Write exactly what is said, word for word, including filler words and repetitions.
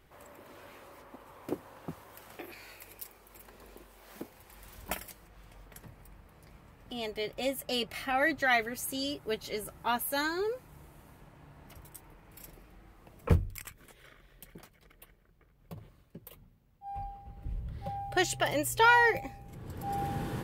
And it is a power driver seat, which is awesome. Push button start.